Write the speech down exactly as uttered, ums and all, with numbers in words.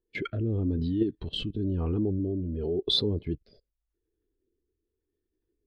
M. Alain Ramadier pour soutenir l'amendement numéro cent vingt-huit.